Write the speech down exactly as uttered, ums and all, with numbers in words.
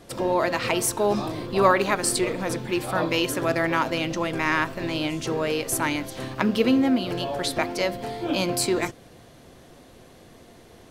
school or the high school, you already have a student who has a pretty firm base of whether or not they enjoy math and they enjoy science. I'm giving them a unique perspective into